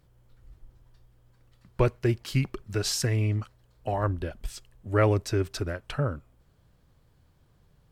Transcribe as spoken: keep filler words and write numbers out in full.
but they keep the same arm depth relative to that turn.